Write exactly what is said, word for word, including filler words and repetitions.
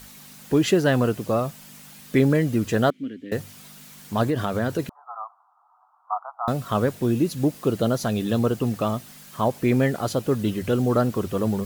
पयशे जाय मरे तुका, पेमेंट दिवचे नात मरे ते, मागीर हांवें आतां कितें करप? म्हाका सांग, हांवें पयलींच बूक करतना सांगिल्लें मरे तुमकां हांव पेमेंट आसा तो डिजिटल मोडान करतलो म्हणून.